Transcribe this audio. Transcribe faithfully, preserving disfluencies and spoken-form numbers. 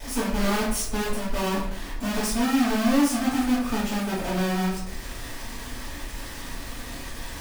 is a bright, sporty ball that is one of the most beautiful creatures I've ever loved.